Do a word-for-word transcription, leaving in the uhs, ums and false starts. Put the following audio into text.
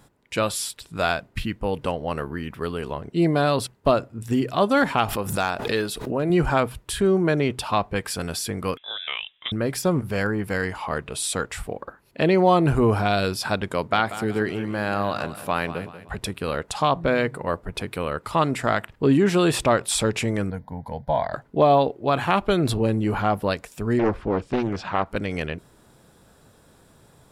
just that people don't want to read really long emails. But the other half of that is when you have too many topics in a single email, it makes them very, very hard to search for. Anyone who has had to go back through their email and find a particular topic or a particular contract will usually start searching in the Google bar. Well, what happens when you have like three or four things happening in an